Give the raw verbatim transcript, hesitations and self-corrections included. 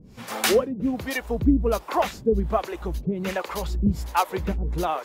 What did you beautiful people across the Republic of Kenya and across East Africa at large?